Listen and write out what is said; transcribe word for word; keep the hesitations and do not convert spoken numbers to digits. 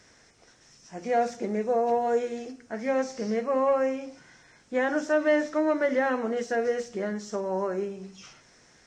Adiós que me voy, adiós que me voy, ya no sabes cómo me llamo ni sabes quién soy.